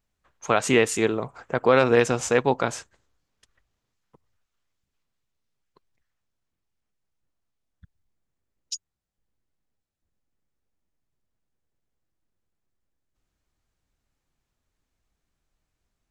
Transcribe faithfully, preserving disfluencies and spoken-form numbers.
por así decirlo. ¿Te acuerdas de esas épocas?